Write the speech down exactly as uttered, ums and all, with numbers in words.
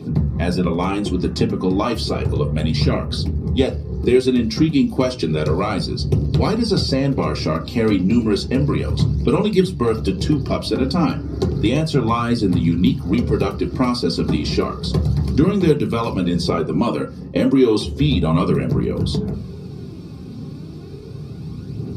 as it aligns with the typical life cycle of many sharks. Yet, there's an intriguing question that arises. Why does a sandbar shark carry numerous embryos, but only gives birth to two pups at a time? The answer lies in the unique reproductive process of these sharks. During their development inside the mother, embryos feed on other embryos.